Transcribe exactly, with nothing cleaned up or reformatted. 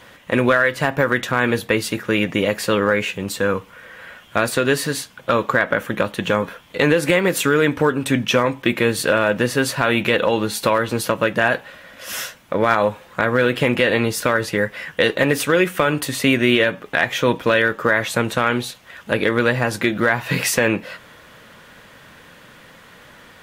and where I tap every time is basically the acceleration. So uh, so this is, oh crap, I forgot to jump. In this game it's really important to jump because uh, this is how you get all the stars and stuff like that. Wow, I really can't get any stars here. It, and it's really fun to see the uh, actual player crash sometimes. Like, it really has good graphics, and